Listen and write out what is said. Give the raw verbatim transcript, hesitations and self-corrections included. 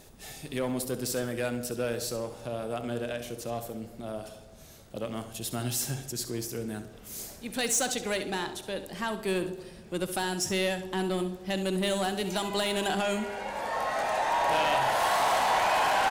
he almost did the same again today, so uh, that made it extra tough, and uh, I don't know, just managed to, to squeeze through in the end. You played such a great match, but how good were the fans here and on Henman Hill and in Dunblane and at home?